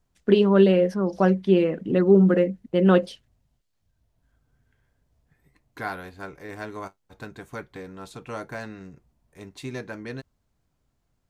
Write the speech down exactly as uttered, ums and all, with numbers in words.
frijoles o cualquier legumbre de noche. Claro, es, al- es algo bastante fuerte. Nosotros acá en, en Chile también